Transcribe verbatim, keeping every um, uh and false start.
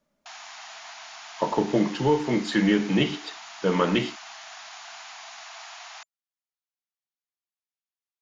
Akupunktur funktioniert nicht, wenn man nicht